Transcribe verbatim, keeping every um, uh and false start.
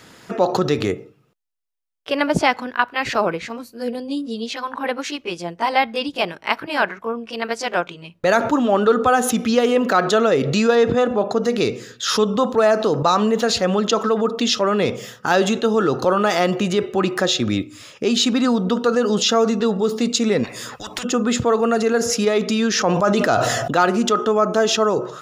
পক্ষ থেকে। কেনাবেচা এখন আপনার শহরে, সমস্ত দৈনন্দিন জিনিস এখন ঘরে বসেই পেয়ে যান, তাহলে আর দেরি কেন? এখনই অর্ডার করুন কেনাবেচা ডট ইনে। ব্যারাকপুর মণ্ডলপাড়া সিপিআইএম কার্যালয়ে ডিওয়াইএফআই এর পক্ষ থেকে সদ্য প্রয়াত বাম নেতা শ্যামল চক্রবর্তীর স্মরণে আয়োজিত হলো করোনা অ্যান্টিজেপ পরীক্ষা শিবির। এই শিবিরে উদ্যোক্তাদের উৎসাহ দিতে উপস্থিত ছিলেন উত্তর চব্বিশ পরগনা জেলার সিআইটিইউ সম্পাদিকা গার্গী চট্টোপাধ্যায় সহ